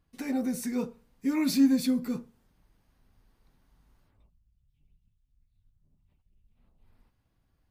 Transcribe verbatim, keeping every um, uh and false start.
たいのですが、よろしいでしょうか。